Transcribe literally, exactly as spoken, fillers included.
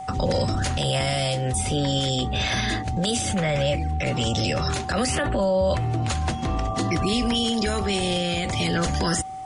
ako. Ayan, si Miss Nanette Arilio. Kamusta po? Good evening, Jobet. Hello po.